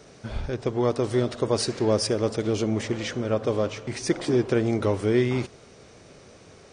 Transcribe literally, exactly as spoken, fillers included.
To była to wyjątkowa sytuacja, dlatego że musieliśmy ratować ich cykl treningowy i